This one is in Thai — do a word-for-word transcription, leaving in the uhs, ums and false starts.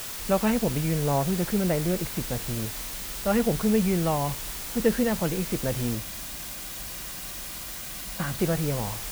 แล้วก็ให้ผมไปยืนรอเพื่อจะขึ้นบันไดเลื่อนอีกสิบนาทีแล้วให้ผมขึ้นไปยืนรอเพื่อจะขึ้นแอร์พอร์ตลิงก์อีกสิบนาทีสามสิบนาทีหรอ